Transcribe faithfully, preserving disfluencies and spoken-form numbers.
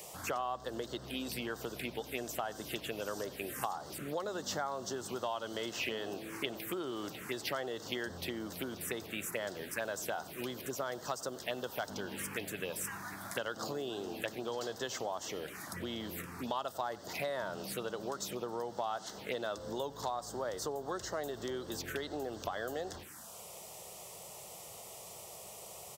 job and make it easier for the people inside the kitchen that are making pies. One of the challenges with automation in food is trying to adhere to food safety standards, N S F. We've designed custom end effectors into this that are clean, that can go in a dishwasher. We've modified pans so that it works with a robot in a low-cost way. So what we're trying to do is create an environment